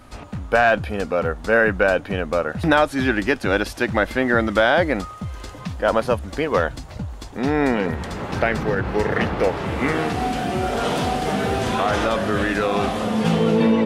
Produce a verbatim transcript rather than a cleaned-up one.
Bad peanut butter, very bad peanut butter. Now it's easier to get to. I just stick my finger in the bag and got myself some peanut butter. Mmm, time for a burrito. Mm. I love burritos.